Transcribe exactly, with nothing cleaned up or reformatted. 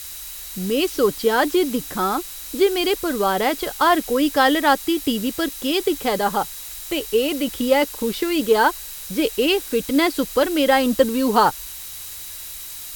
में सोचेआ जे दिक्खां जे मेरे परोआरै च हर कोई कल्ल राती टीवी पर केह् दिक्खै दा हा ते एह् दिक्खियै खुश होई गेआ जे एह् फिटनैस्स उप्पर मेरा इंटरव्यू हा!